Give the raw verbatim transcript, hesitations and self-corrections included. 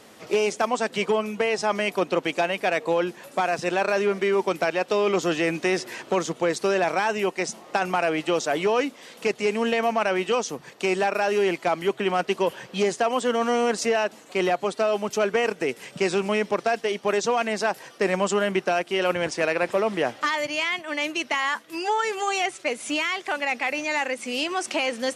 Estamos aquí con Bésame, con Tropicana y Caracol para hacer la radio en vivo, contarle a todos los oyentes, por supuesto, de la radio que es tan maravillosa. Y hoy que tiene un lema maravilloso, que es la radio y el cambio climático. Y estamos en una universidad que le ha apostado mucho al verde, que eso es muy importante. Y por eso, Vanessa, tenemos una invitada aquí de la Universidad de la Gran Colombia. Adrián, una invitada muy, muy especial, con gran cariño la recibimos, que es nuestra